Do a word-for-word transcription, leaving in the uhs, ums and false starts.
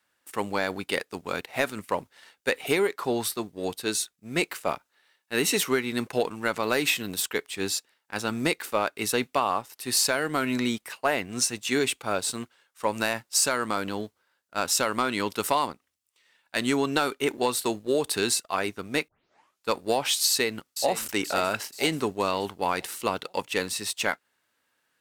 from where we get the word heaven from. But here it calls the waters mikvah. Now this is really an important revelation in the scriptures, as a mikvah is a bath to ceremonially cleanse a Jewish person from their ceremonial uh, ceremonial defilement. And you will note it was the waters, that is the mikvah, that washed sin, sin off the sin, earth sin. in the worldwide flood of Genesis chapter.